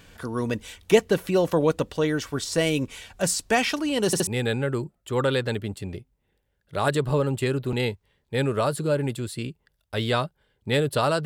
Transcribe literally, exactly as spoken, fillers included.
room and get the feel for what the players were saying, especially in a... నేనెన్నడూ చూడలేదనిపించింది. రాజభవనం చేరుతూనే నేను రాజుగారిని చూసి, అయ్యా, నేను చాలా